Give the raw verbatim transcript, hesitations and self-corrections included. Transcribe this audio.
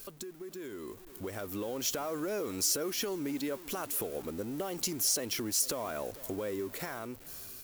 What did we do? We have launched our own social media platform in the nineteenth century style, where you can